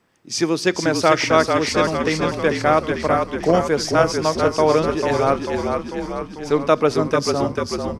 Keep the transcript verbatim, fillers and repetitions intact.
E se você começar a achar que você não tem muito pecado para confessar, sinal que você está orando errado. Você não está prestando atenção.